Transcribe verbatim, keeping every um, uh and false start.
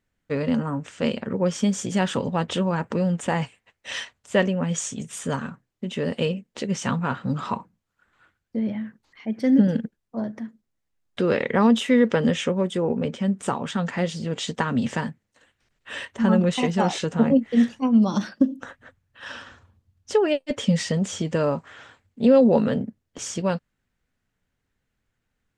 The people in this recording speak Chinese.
就有点浪费啊。如果先洗一下手的话，之后还不用再再另外洗一次啊，就觉得诶，这个想法很好。对呀，还真的挺嗯，不错的。对。然后去日本的时候，就每天早上开始就吃大米饭，他那个学校食堂不会蒸碳吗？这个也挺神奇的，因为我们习惯